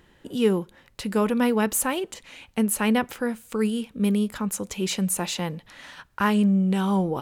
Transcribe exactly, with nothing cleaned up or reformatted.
you to go to my website and sign up for a free mini consultation session. I know